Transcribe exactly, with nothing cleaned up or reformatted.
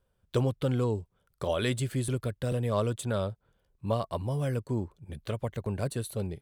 పెద్ద మొత్తంలో కాలేజీ ఫీజులు కట్టాలనే ఆలోచన మా అమ్మవాళ్ళకు నిద్ర పట్టకుండా చేస్తోంది.